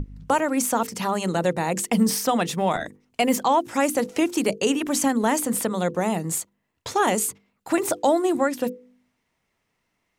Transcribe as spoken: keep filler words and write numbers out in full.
buttery soft Italian leather bags, and so much more. And is all priced at fifty to eighty percent less than similar brands. Plus, Quince only works with